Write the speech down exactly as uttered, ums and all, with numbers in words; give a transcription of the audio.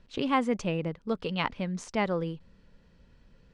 She hesitated, looking at him steadily.